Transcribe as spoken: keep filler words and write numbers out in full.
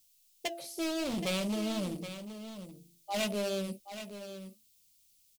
혹시 너는 만약에